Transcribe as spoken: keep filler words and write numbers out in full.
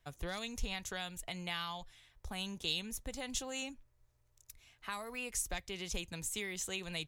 of throwing tantrums and now playing games potentially. How are we expected to take them seriously when they